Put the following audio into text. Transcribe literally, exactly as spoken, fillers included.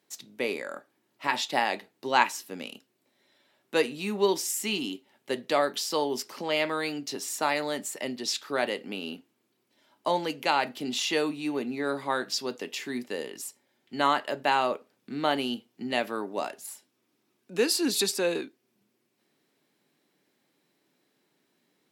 bear. Hashtag blasphemy. But you will see the dark souls clamoring to silence and discredit me. Only God can show you in your hearts what the truth is, not about money never was. This is just a